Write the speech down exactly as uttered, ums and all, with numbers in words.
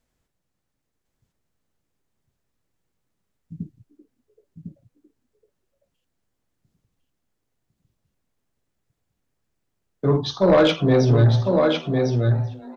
Pelo psicológico mesmo, né? Psicológico mesmo, né?